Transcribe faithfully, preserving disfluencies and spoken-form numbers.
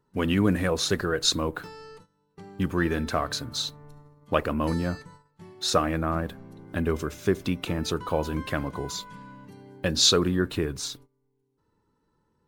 When you inhale cigarette smoke, you breathe in toxins like ammonia, cyanide, and over fifty cancer-causing chemicals. And so do your kids.